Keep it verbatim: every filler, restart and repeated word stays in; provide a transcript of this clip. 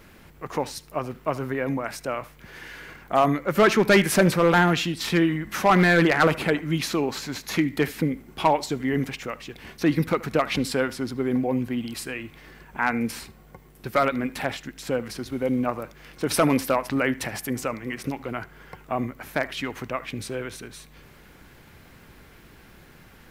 across other, other VMware stuff. Um, a virtual data center allows you to primarily allocate resources to different parts of your infrastructure. So you can put production services within one V D C and development test services within another. So if someone starts load testing something, it's not going to um, affect your production services.